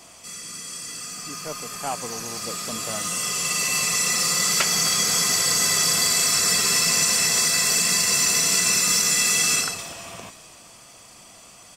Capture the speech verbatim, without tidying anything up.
You just have to tap it a little bit sometimes.